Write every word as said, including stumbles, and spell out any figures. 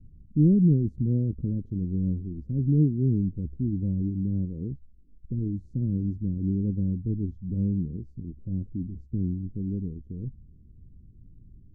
The ordinary small collection of rarities has no room for three-volume novels, those signs manual of our British dullness and crafty disdain for literature.